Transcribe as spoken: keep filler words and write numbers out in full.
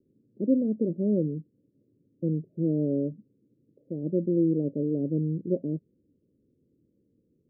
I did not get home until probably like eleven.